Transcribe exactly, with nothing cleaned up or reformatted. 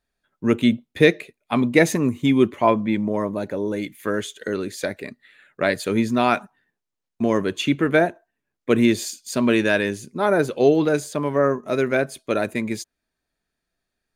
rookie pick. I'm guessing he would probably be more of like a late first, early second, right? So he's not more of a cheaper vet, but he's somebody that is not as old as some of our other vets, but I think is